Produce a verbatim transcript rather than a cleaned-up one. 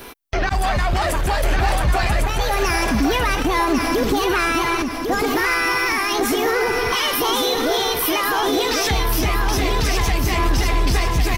You can't ride, gonna find you and take it slow. You